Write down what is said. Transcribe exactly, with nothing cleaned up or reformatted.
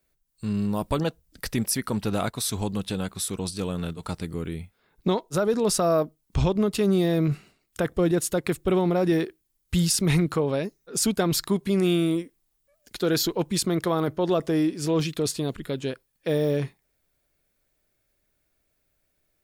No a poďme k tým cvikom teda, ako sú hodnotené, ako sú rozdelené do kategórií. No, zaviedlo sa hodnotenie, tak povediac, také v prvom rade písmenkové. Sú tam skupiny, ktoré sú opísmenkované podľa tej zložitosti, napríklad, že E,